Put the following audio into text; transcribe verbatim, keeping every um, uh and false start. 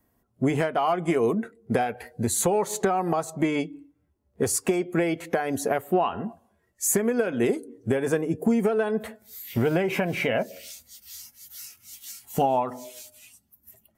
we had argued that the source term must be escape rate times F one. Similarly, there is an equivalent relationship for